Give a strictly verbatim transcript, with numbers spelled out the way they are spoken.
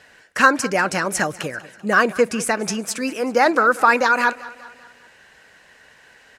Come to Downtown's Healthcare, nine fifty seventeenth Street in Denver. Find out how...